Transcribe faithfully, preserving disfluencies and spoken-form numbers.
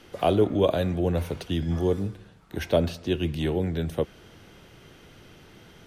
alle Ureinwohner vertrieben wurden, gestand die Regierung den Ver